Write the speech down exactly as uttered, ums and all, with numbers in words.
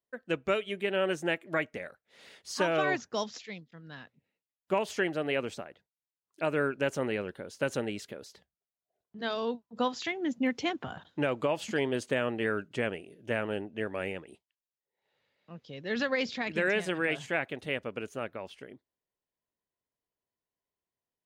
the boat you get on his neck, right there. So, how far is Gulfstream from that? Gulfstream's on the other side. Other That's on the other coast. That's on the East Coast. No, Gulfstream is near Tampa. No, Gulfstream is down near Gemmy, down in near Miami. Okay, there's a racetrack in Tampa. There is a racetrack in Tampa, but it's not Gulfstream.